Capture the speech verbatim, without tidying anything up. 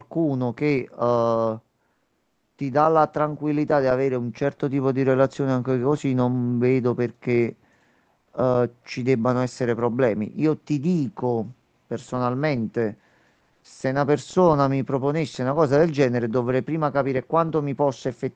qualcuno che uh, ti dà la tranquillità di avere un certo tipo di relazione anche così, non vedo perché uh, ci debbano essere problemi. Io ti dico personalmente, se una persona mi proponesse una cosa del genere, dovrei prima capire quanto mi possa effettivamente